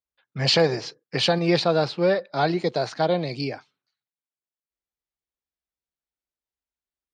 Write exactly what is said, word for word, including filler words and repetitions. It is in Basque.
Mesedez, esan iezadazue ahalik eta azkarren egia.